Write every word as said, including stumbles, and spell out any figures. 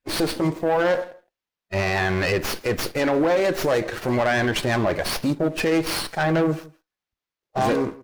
system for it. And it's, it's in a way, it's like, from what I understand, like a steeplechase kind of um,